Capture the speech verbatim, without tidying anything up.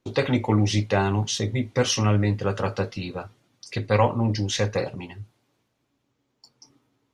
Il tecnico lusitano seguì personalmente la trattativa, che però non giunse a termine.